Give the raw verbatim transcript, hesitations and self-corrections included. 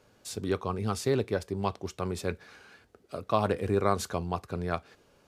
joka on ihan selkeästi matkustamisen kahden eri Ranskan matkan ja